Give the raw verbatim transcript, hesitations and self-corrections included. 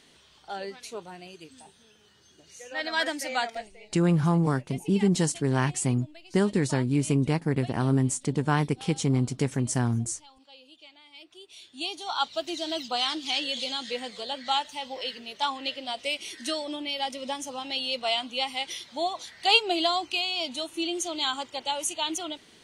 शोभा नहीं देता। धन्यवाद हमसे बात करने के लिए। Doing homework and even just relaxing, builders are using decorative elements to divide the kitchen into different zones. उनका यही कहना है कि ये जो आपत्तिजनक बयान है ये देना बेहद गलत बात है। वो एक नेता होने के नाते जो उन्होंने राज्य विधानसभा में ये बयान दिया है वो कई महिलाओं के जो फीलिंग्स उन्हें आहत करता है। इसी कारण से उन्हें